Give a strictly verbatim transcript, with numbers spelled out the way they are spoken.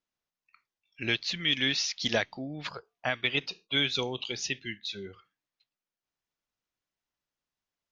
Le tumulus qui la couvre abrite deux autres sépultures.